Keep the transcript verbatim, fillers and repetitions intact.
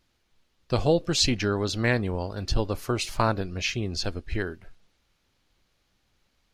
The whole procedure was manual until the first fondant machines have appeared.